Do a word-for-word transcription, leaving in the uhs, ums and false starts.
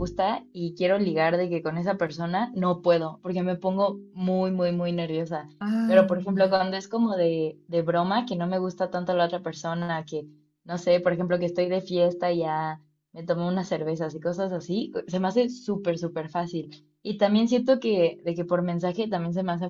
gusta y quiero ligar de que con esa persona, no puedo, porque me pongo muy, muy, muy nerviosa. Pero, por ejemplo, Ah, cuando es como de, de broma, que no me gusta tanto la otra persona, que, no sé, por ejemplo, que estoy de fiesta y ya me tomo unas cervezas y cosas así, se me hace súper, súper fácil. Y también siento que, de que por mensaje también se me hace